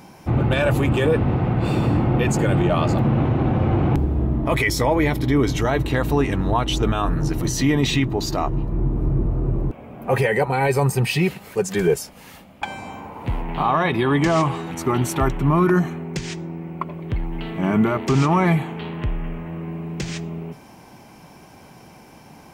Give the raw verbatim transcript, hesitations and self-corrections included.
But man, if we get it, it's gonna be awesome. Okay, so all we have to do is drive carefully and watch the mountains. If we see any sheep, we'll stop. Okay, I got my eyes on some sheep. Let's do this. All right, here we go. Let's go ahead and start the motor. And up and away.